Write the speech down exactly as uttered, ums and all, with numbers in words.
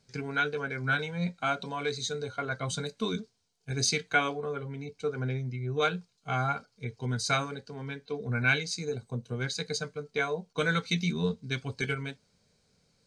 El tribunal de manera unánime ha tomado la decisión de dejar la causa en estudio, es decir, cada uno de los ministros de manera individual ha eh, comenzado en este momento un análisis de las controversias que se han planteado con el objetivo de posteriormente